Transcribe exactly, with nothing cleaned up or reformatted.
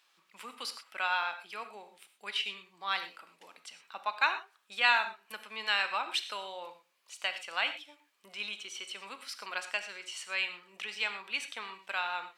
выпуск про йогу в очень маленьком городе. А пока я напоминаю вам, что ставьте лайки, делитесь этим выпуском, рассказывайте своим друзьям и близким про